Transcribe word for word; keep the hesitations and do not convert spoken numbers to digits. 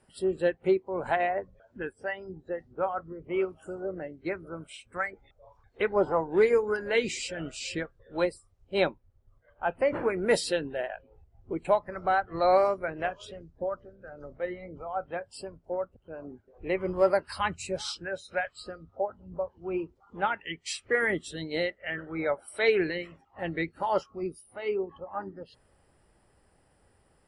that people had, the things that God revealed to them and give them strength. It was a real relationship with Him. I think we're missing that. We're talking about love, and that's important, and obeying God, that's important, and living with a consciousness, that's important, but we're not experiencing it, and we are failing, and because we fail to understand